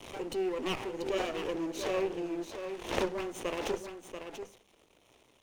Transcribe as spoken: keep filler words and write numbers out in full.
and do enough of the day, and then show you the ones that I just, ones that I just